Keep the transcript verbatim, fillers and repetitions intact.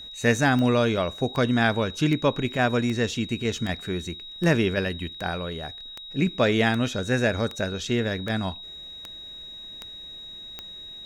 Szezámolajjal, fokhagymával, csilipaprikával ízesítik és megfőzik, levével együtt tálalják. Lippai János az ezerhatszázas években a